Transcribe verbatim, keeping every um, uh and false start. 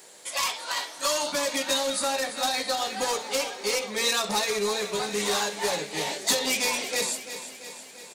तो baby down सारे flight on board, एक एक मेरा भाई रोए बंदी याद करके चली गई इस